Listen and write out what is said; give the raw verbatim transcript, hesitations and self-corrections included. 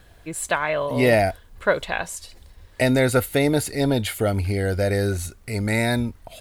style yeah. protest. And there's a famous image from here that is a man